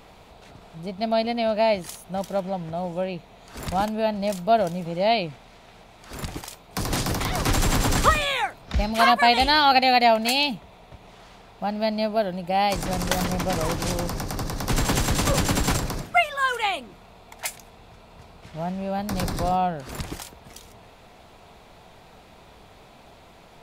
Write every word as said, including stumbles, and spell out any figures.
जित्ने मैले नै हो guys no problem no worry one v one never हो नि फेरि है गेम गर्न पाइदैन अगाडि अगाडि आउने one v one नेभर हो नि guys one v one never हो रिलोडिङ one v one नेभर